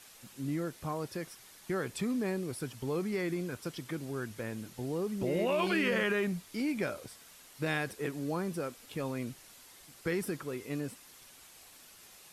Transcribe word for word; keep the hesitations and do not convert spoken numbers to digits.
New York politics. Here are two men with such bloviating, that's such a good word, Ben, bloviating, bloviating. egos that it winds up killing basically innocent